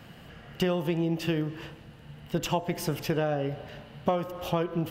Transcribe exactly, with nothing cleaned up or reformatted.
delving into the topics of today, both potent